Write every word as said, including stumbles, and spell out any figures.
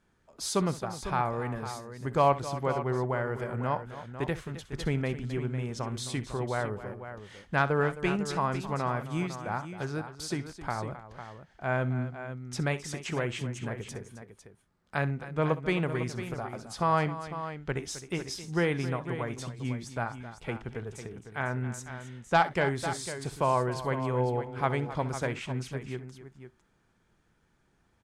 some of that power in us, regardless of whether we're aware of it or not. The difference between maybe you and me is I'm super aware of it. Now, there have been times when I've used that as a superpower um, to make situations negative. And there'll have been a reason for that at the time, but it's it's really not the way to use that capability. And that goes as far as when you're having conversations with your